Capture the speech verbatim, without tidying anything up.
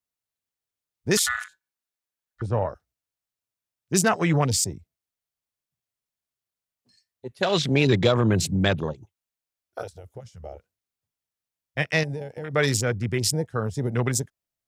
This is bizarre. This is not what you want to see. It tells me the government's meddling. There's no question about it. And, and everybody's uh, debasing the currency, but nobody's